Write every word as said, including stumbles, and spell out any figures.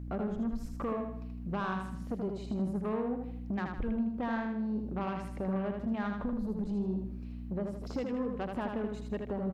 Rožnovsko vás srdečně zvou na promítání Valašského letňáku v Zubří ve středu dvacátého čtvrtého